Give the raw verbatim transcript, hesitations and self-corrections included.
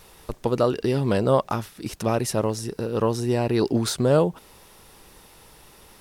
Odpovedal jeho meno a v ich tvári sa roz, rozjaril úsmev.